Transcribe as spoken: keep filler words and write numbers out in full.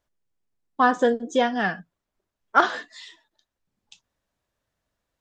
花生酱啊啊，